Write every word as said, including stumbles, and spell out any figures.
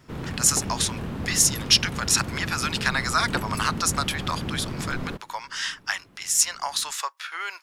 dass das auch so ein bisschen ein Stück weit, das hat mir persönlich keiner gesagt, aber man hat das natürlich doch durchs Umfeld mitbekommen, ein bisschen auch so verpönt